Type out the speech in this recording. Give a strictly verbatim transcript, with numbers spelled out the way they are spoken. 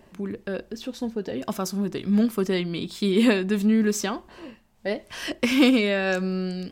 boule euh, sur son fauteuil, enfin son fauteuil, mon fauteuil, mais qui est euh, devenu le sien. Ouais. Et, euh,